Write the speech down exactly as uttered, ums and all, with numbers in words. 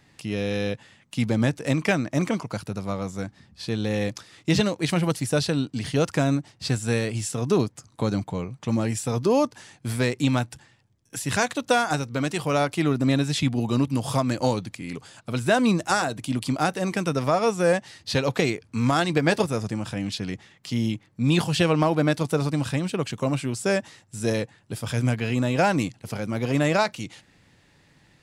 כי... כי באמת אין כאן, אין כאן כל כך את הדבר הזה של, יש לנו, יש משהו בתפיסה של לחיות כאן, שזה הישרדות, קודם כל. כלומר, הישרדות, ואם את שיחקת אותה, אז את באמת יכולה כאילו לדמיין איזושהי בורגנות נוחה מאוד, כאילו. אבל זה המנעד, כאילו כמעט אין כאן את הדבר הזה של, אוקיי, מה אני באמת רוצה לעשות עם החיים שלי? כי מי חושב על מה הוא באמת רוצה לעשות עם החיים שלו, כשכל מה שהוא עושה זה לפחד מהגרעין האיראני, לפחד מהגרעין העיראקי.